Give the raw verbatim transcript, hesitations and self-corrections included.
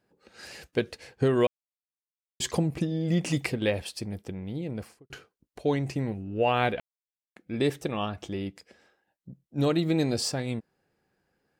But her was completely collapsed in at the knee and the foot pointing wide out, left and right leg, not even in the same